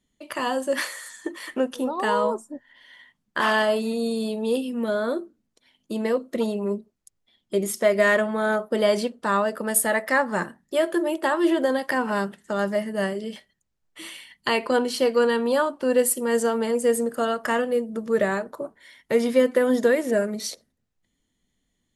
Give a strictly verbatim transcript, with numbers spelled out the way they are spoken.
em casa, no quintal. Nossa, Aí minha irmã e meu primo, eles pegaram uma colher de pau e começaram a cavar. E eu também tava ajudando a cavar, pra falar a verdade. Aí quando chegou na minha altura, assim, mais ou menos, eles me colocaram dentro do buraco. Eu devia ter uns dois anos.